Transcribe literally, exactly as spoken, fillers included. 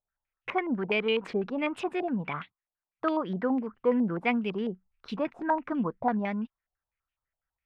큰 무대를 즐기는 체질입니다. 또 이동국 등 노장들이 기대치만큼 못하면